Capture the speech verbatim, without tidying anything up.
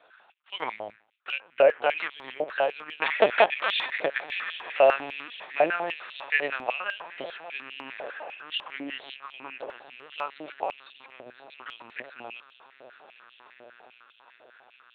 Hallo, da danke für die Lobpreisung. ähm, mein Name ist Bernhard Wahl, ich bin ursprünglich Niederlassungssport, das ist zweitausendsechshundert.